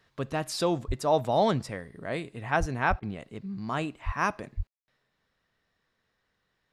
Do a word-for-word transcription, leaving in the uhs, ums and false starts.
But that's so, it's all voluntary, right? It hasn't happened yet. It might happen.